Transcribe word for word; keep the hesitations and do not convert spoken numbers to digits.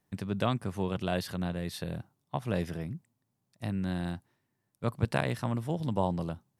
te bedanken voor het luisteren naar deze aflevering. En uh, welke partijen gaan we de volgende behandelen?